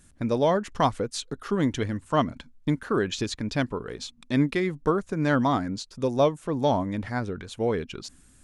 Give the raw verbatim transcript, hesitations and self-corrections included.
and the large profits accruing to him from it encouraged his contemporaries, and gave birth in their minds to the love for long and hazardous voyages.